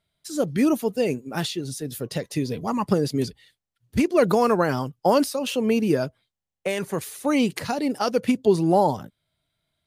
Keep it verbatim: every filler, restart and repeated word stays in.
This is a beautiful thing. I shouldn't say this for Tech Tuesday. Why am I playing this music? People are going around on social media and for free cutting other people's lawn.